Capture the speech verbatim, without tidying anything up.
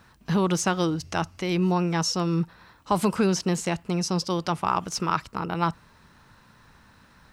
hur det ser ut. Att det är många som har funktionsnedsättning som står utanför arbetsmarknaden. Att